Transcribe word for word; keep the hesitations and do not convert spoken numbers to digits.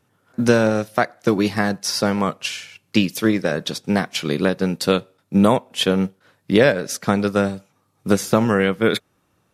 The fact that we had so much D three there just naturally led into Notch, and yeah, it's kind of the the summary of it.